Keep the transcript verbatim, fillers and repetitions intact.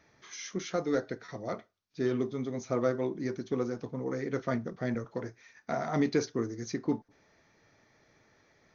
সুস্বাদু একটা খাবার, যে লোকজন যখন সার্ভাইভাল ইয়েতে চলে যায় তখন ওরা এটা ফাইন্ড ফাইন্ড আউট করে। আমি টেস্ট করে দেখেছি, খুব